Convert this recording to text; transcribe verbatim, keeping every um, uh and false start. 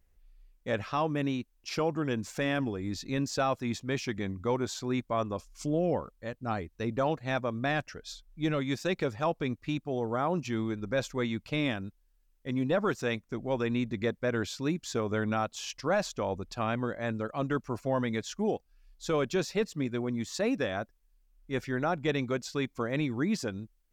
at how many children and families in Southeast Michigan go to sleep on the floor at night. They don't have a mattress. You know, you think of helping people around you in the best way you can, and you never think that, well, they need to get better sleep so they're not stressed all the time or and they're underperforming at school. So it just hits me that when you say that, if you're not getting good sleep for any reason,